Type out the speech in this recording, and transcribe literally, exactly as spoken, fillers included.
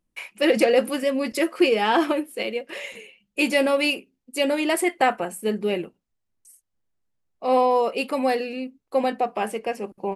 pero yo le puse mucho cuidado, en serio. Y yo no vi, yo no vi las etapas del duelo. O, y como él, como el papá se casó con